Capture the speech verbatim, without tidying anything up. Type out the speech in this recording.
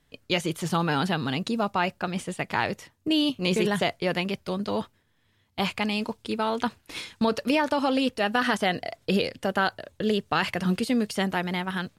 ja sitten se some on semmoinen kiva paikka, missä sä käyt. Niin, Niin sitten se jotenkin tuntuu ehkä niin kuin kivalta. Mutta vielä tuohon liittyen vähän sen, tota, liippaa ehkä tuohon kysymykseen tai menee vähän